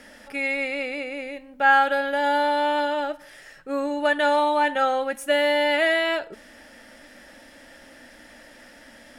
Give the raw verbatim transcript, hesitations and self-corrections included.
About a love, ooh, I know, I know it's there.